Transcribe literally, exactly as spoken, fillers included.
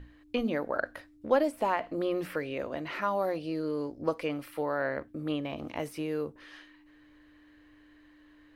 in your work. What does that mean for you, and how are you looking for meaning as you